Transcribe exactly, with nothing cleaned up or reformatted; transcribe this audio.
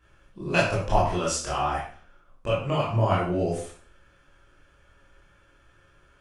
Let the populace die, but not my wolf.